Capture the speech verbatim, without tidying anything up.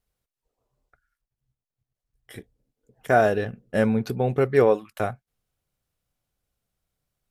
C- Cara, é muito bom pra biólogo, tá?